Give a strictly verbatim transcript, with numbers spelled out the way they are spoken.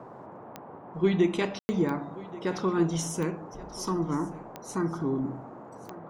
Rue des Cattleyas, quatre-vingt-dix-sept, cent vingt Saint-Claude